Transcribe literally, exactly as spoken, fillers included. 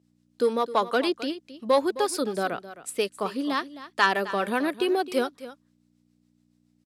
ତୁମ ପଗଡ଼ିଟି ବହୁତ ସୁନ୍ଦର। ସେ କହିଲା, ତାର ଗଢ଼ଣଟି ମଧ୍ୟ